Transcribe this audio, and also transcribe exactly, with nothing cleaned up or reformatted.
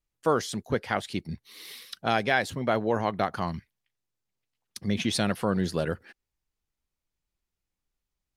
first, some quick housekeeping. Uh, guys, swing by warhog dot com. Make sure you sign up for our newsletter.